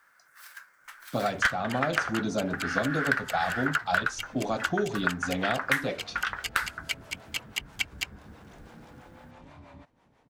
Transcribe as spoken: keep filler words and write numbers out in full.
Bereits damals wurde seine besondere Begabung als Oratoriensänger entdeckt.